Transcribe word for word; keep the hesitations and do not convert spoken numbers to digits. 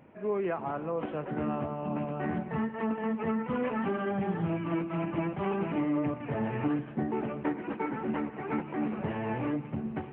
gooya caloosha